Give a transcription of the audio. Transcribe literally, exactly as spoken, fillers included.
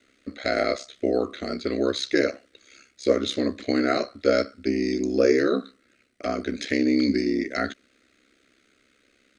past for content aware scale. So I just want to point out that the layer uh, containing the actual